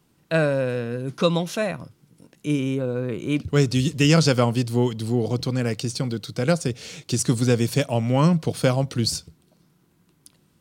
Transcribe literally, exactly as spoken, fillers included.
euh, comment faire ? Et, euh, et... Ouais, d'ailleurs, j'avais envie de vous, de vous retourner la question de tout à l'heure, c'est qu'est-ce que vous avez fait en moins pour faire en plus ?